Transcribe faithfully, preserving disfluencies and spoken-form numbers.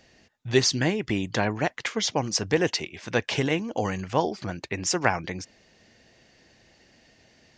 This may be direct responsibility for the killing or involvement in surroundings.